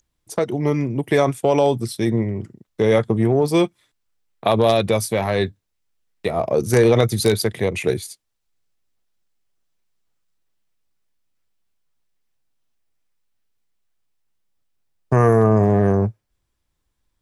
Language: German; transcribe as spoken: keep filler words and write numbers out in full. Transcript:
Zeit um einen nuklearen Fallout, deswegen der Jacke wie Hose. Aber das wäre halt, ja, sehr relativ selbsterklärend schlecht. Hm.